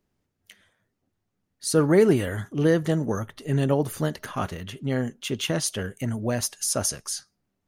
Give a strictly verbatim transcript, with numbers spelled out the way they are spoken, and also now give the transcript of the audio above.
Serraillier lived and worked in an old flint cottage near Chichester in West Sussex.